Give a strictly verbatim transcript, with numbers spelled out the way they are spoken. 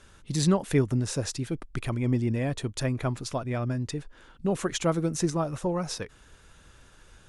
He does not feel the necessity for becoming a millionaire to obtain comforts like the Alimentive, nor for extravagancies like the Thoracic.